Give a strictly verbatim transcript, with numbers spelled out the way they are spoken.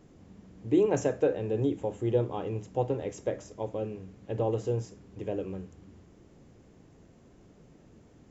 being accepted and the need for freedom are important aspects of an adolescent's development